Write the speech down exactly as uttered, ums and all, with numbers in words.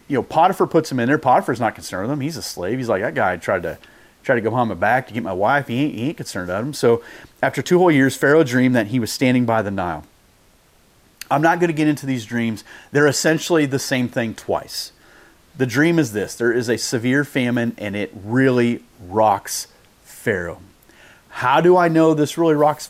you know, Potiphar puts him in there. Potiphar's not concerned with him. He's a slave. He's like, that guy tried to tried to go behind my back to get my wife. He ain't, he ain't concerned about him. So after two whole years, Pharaoh dreamed that he was standing by the Nile. I'm not going to get into these dreams. They're essentially the same thing twice. The dream is this. There is a severe famine, and it really rocks Pharaoh. How do I know this really rocks